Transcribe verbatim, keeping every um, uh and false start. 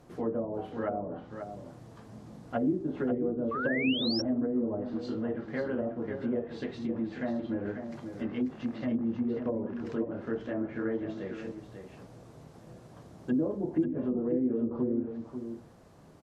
four dollars per hour. Per hour. I used this radio as I was studying for my ham radio license, and later paired it up with a D X sixty B transmitter and H G ten B G F O to complete my first amateur radio station. The notable features of the radio include